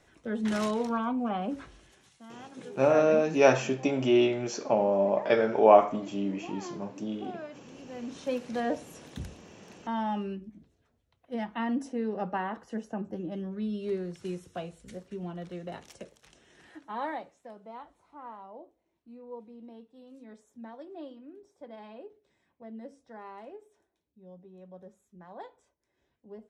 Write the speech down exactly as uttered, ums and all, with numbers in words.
There's no wrong way. Uh, yeah, shooting games or MMORPG, which is multi. Even shake this um, yeah, onto a box or something and reuse these spices if you want to do that too. All right, so that's how you will be making your smelly names today. When this dries, you'll be able to smell it with